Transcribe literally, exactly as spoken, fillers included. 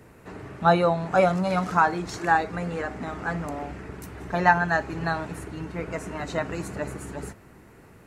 Ngayong, ayun, ngayong college life, mahirap ng ano, kailangan natin ng skincare kasi nga, syempre, stress, stress.